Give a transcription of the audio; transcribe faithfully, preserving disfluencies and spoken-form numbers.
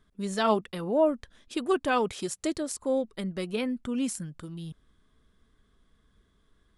Without a word, he got out his stethoscope and began to listen to me.